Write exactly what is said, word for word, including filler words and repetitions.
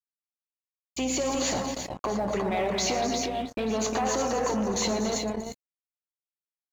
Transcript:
Sí se usa, como primera opción, en los casos de convulsiones